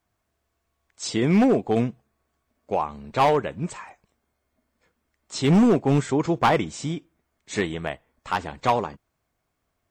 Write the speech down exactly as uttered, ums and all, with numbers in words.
秦穆公广招人才。秦穆公赎出百里奚，是因为他想招揽